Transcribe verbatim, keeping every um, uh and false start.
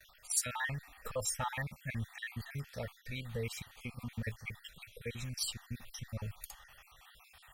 sine, cosine, and tangent are three basic trigonometric equations you need to know.